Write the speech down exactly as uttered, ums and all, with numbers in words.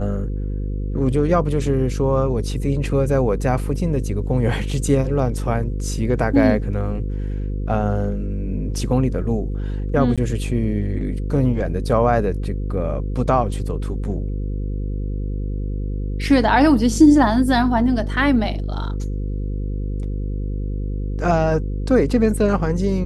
嗯，我就要不就是说我骑自行车在我家附近的几个公园之间乱窜，骑个大概可能嗯几公里的路，要不就是去更远的郊外的这个步道去走徒步。是的，而且我觉得新西兰的自然环境可太美了。呃，对，这边自然环境